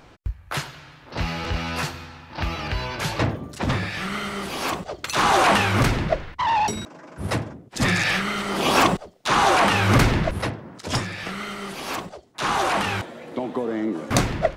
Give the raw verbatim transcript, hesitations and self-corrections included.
Don't go to England.